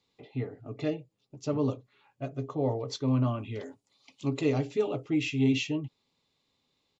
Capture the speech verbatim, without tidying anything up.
here, okay? Let's have a look at the core, what's going on here. Okay, I feel appreciation.